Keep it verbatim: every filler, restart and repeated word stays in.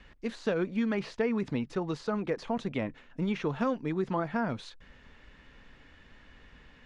If so, you may stay with me till the sun gets hot again, and you shall help me with my house."